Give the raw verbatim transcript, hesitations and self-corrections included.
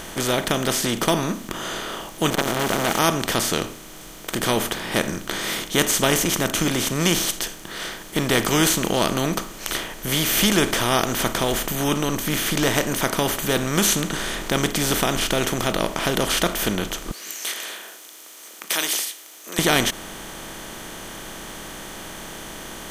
gesagt haben, dass sie kommen und dann halt an der Abendkasse gekauft hätten. Jetzt weiß ich natürlich nicht in der Größenordnung, wie viele Karten verkauft wurden und wie viele hätten verkauft werden müssen, damit diese Veranstaltung halt auch, halt auch stattfindet. Kann ich nicht einschätzen.